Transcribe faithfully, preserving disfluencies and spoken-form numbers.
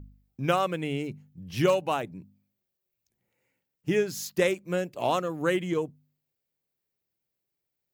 nominee, Joe Biden. His statement on a radio